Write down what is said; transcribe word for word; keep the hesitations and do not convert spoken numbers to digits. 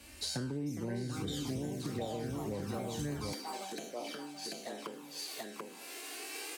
Assembly brings the school together for a muchness, discussion, and